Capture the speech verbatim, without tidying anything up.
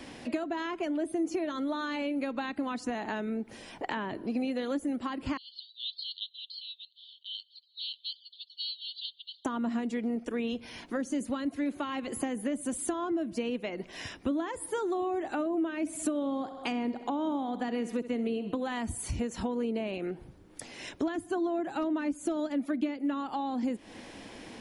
Go back and listen to it online. Go back and watch the, um, uh, you can either listen to podcasts. Psalm one hundred three, verses one through five, it says this, the Psalm of David. Bless the Lord, O my soul, and all that is within me. Bless his holy name. Bless the Lord, O my soul, and forget not all his